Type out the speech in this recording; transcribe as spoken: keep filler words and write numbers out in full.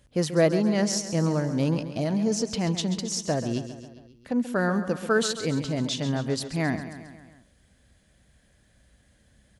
His readiness in learning and his attention to study confirmed the first intention of his parent.